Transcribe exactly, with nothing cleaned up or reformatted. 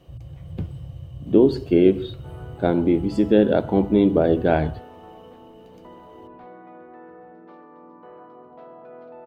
Those caves can be visited accompanied by a guide.